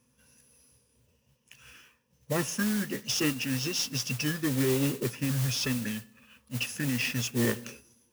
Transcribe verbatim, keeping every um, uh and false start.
My food, said Jesus, is to do the will of him who sent me and to finish his work.